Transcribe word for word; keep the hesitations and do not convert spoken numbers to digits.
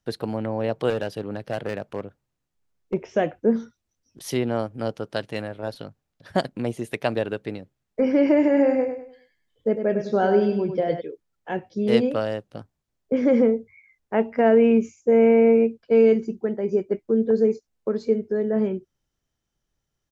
pues como no voy a poder hacer una carrera por... Exacto. Sí, no, no, total, tienes razón. Me hiciste cambiar de opinión. Te persuadí, muchacho. Aquí, Epa, epa. acá dice que el cincuenta y siete punto seis por ciento de la gente